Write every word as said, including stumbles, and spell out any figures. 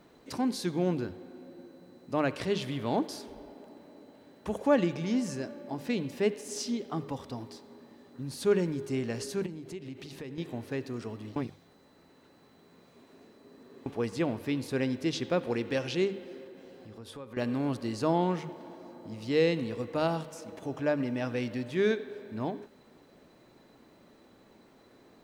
trente secondes dans la crèche vivante. Pourquoi l'Église en fait une fête si importante? Une solennité, la solennité de l'Épiphanie qu'on fête aujourd'hui. On pourrait se dire, on fait une solennité, je ne sais pas, pour les bergers. Ils reçoivent l'annonce des anges, ils viennent, ils repartent, ils proclament les merveilles de Dieu. Non.